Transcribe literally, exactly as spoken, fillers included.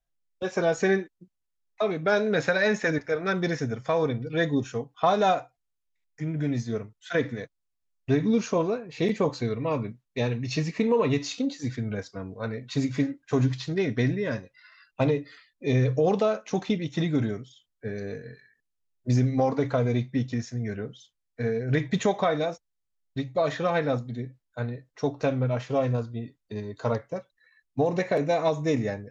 Mesela senin, tabii ben mesela en sevdiklerimden birisidir. Favorimdir. Regular Show. Hala gün gün izliyorum. Sürekli. Regular Show'da şeyi çok seviyorum abi. Yani bir çizgi film ama yetişkin çizgi film resmen bu. Hani çizgi film çocuk için değil, belli yani. Hani e, orada çok iyi bir ikili görüyoruz. E, bizim Mordecai ve Rigby ikilisini görüyoruz. E, Rigby çok haylaz. Rigby aşırı haylaz biri. Hani çok tembel, aşırı haylaz bir e, karakter. Mordecai da az değil yani.